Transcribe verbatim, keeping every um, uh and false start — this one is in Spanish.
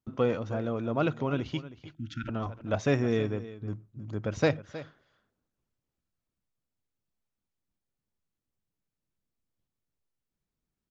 puede- o sea, lo, lo malo es que vos no elegís escuchar o no, lo haces de, de, de, de per se.